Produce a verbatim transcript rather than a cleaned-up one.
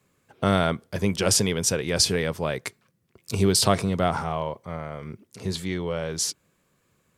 um, I think Justin even said it yesterday of like, he was talking about how um, his view was